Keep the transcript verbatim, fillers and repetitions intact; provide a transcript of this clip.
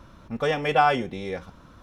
มันก็ยังไม่ได้อยู่ดีครับ